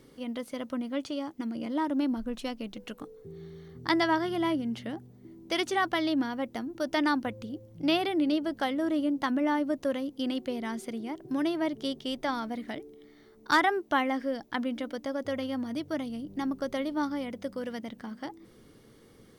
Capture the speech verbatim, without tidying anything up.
என்ற சிறப்பு நிகழ்ச்சியை நம்ம எல்லாருமே மகிழ்ச்சியாக கேட்டுட்ருக்கோம். அந்த வகையில் இன்று திருச்சிராப்பள்ளி மாவட்டம் புத்தனாம்பட்டி நேரு நினைவு கல்லூரியின் தமிழாய்வுத்துறை இணை பேராசிரியர் முனைவர் கே கீதா அவர்கள் அறம் பழகு அப்படின்ற புத்தகத்துடைய மதிப்புரையை நமக்கு தெளிவாக எடுத்து கூறுவதற்காக